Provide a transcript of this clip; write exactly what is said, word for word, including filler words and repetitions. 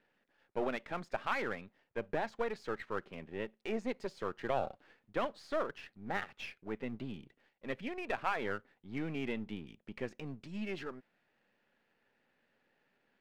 But when it comes to hiring, the best way to search for a candidate isn't to search at all. Don't search, match with Indeed. And if you need to hire, you need Indeed, because Indeed is your